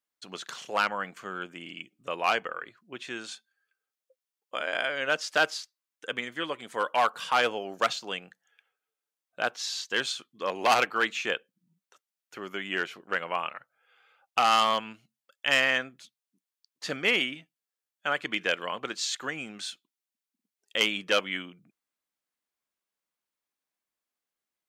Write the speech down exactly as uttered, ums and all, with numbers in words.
was clamoring for the the library, which is, I mean, that's that's. I mean, if you're looking for archival wrestling, that's there's a lot of great shit through the years with Ring of Honor. Um, and to me, and I could be dead wrong, but it screams A E W